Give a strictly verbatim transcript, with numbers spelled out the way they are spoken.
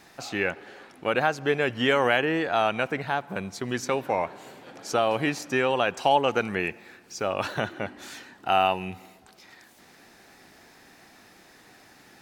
last year, but it has been a year already. Uh, nothing happened to me so far. So he's still like taller than me. So um,